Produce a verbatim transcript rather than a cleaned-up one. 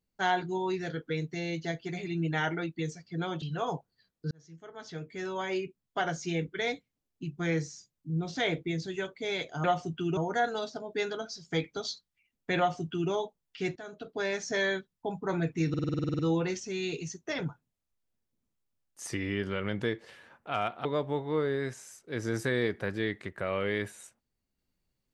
algo y de repente ya quieres eliminarlo y piensas que no, y no. Entonces esa información quedó ahí para siempre y pues, no sé, pienso yo que a futuro, ahora no estamos viendo los efectos, pero a futuro, ¿qué tanto puede ser comprometedor ese, ese tema? Sí, realmente a- poco a poco es, es ese detalle que cada vez